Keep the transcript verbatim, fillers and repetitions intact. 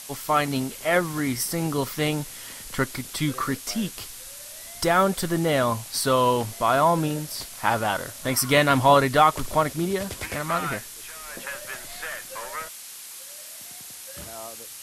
finding every single thing to, to critique down to the nail. So by all means, have at her. Thanks again. I'm Holiday Doc with Quantic Media, and I'm out of here.